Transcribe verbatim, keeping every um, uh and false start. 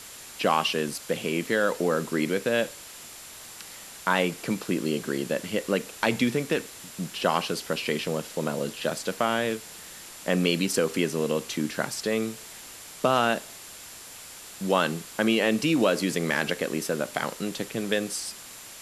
Josh's behavior or agreed with it, I completely agree that, he, like, I do think that Josh's frustration with Flamel is justified, and maybe Sophie is a little too trusting, but one, I mean, and Dee was using magic at least as a fountain to convince